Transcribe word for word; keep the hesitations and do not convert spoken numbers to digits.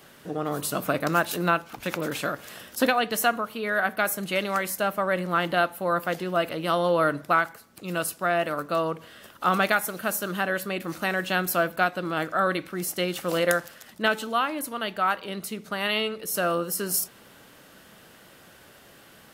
one orange snowflake. I'm not I'm not particularly sure. So I got like December here. I've got some January stuff already lined up for if I do like a yellow or black, you know, spread or gold. Um, I got some custom headers made from Planner Gems, so I've got them already pre-staged for later. Now July is when I got into planning, so this is